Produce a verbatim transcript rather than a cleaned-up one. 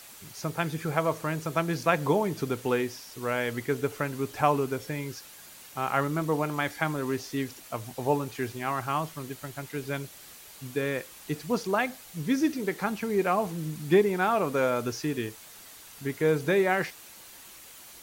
Sometimes if you have a friend, sometimes it's like going to the place, right? Because the friend will tell you the things. Uh, I remember when my family received uh, volunteers in our house from different countries, and the it was like visiting the country without getting out of the the city, because they are